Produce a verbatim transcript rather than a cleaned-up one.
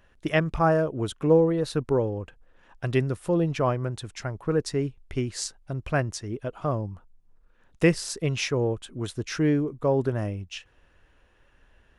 The empire was glorious abroad, and in the full enjoyment of tranquillity, peace, and plenty at home. This, in short, was the true golden age.